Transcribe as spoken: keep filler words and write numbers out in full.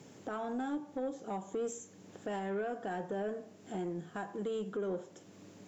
Towner Post Office, Farrer Garden and Hartley Grove